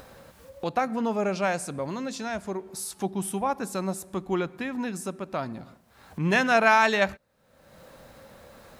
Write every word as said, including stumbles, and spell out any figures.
Отак воно виражає себе. Воно починає сфокусуватися на спекулятивних запитаннях, не на реаліях.